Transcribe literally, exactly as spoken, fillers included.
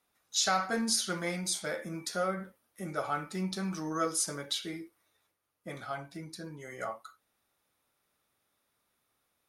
Chapin's remains were interred in the Huntington Rural Cemetery in Huntington, New York.